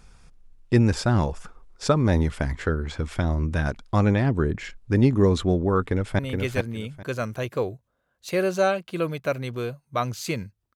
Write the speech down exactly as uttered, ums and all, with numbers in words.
In the South, some manufacturers have found that, on an average, the Negroes will work in a factory. गेजेरनि गोजानथाइखौ सेरोजा किल'मिटारनिबो बांसिन